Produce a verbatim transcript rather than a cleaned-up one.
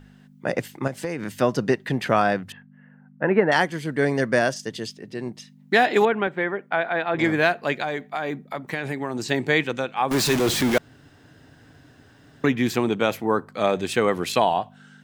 my my fave. It felt a bit contrived, and again, the actors were doing their best. It just it didn't. Yeah, it wasn't my favorite. I, I I'll give yeah. you that. Like I I I'm kind of think we're on the same page. I thought obviously those two guys really do some of the best work uh, the show ever saw.